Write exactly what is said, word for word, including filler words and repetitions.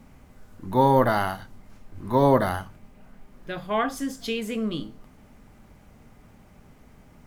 Ghoda, Ghoda. The horse is chasing me.